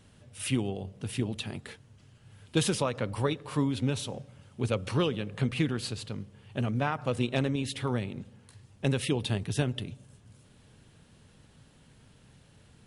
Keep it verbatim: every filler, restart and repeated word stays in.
fuel the fuel tank. This is like a great cruise missile with a brilliant computer system and a map of the enemy's terrain, and the fuel tank is empty.